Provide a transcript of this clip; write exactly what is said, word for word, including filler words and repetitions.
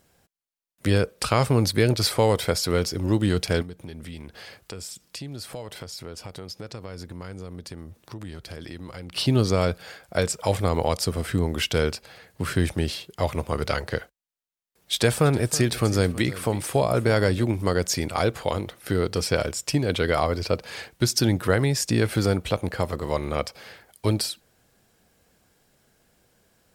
Wir trafen uns während des Forward Festivals im Ruby Hotel mitten in Wien. Das Team des Forward Festivals hatte uns netterweise gemeinsam mit dem Ruby Hotel eben einen Kinosaal als Aufnahmeort zur Verfügung gestellt, wofür ich mich auch nochmal bedanke. Stefan erzählt von seinem Weg vom Vorarlberger Jugendmagazin Alphorn, für das er als Teenager gearbeitet hat, bis zu den Grammys, die er für seine Plattencover gewonnen hat. Und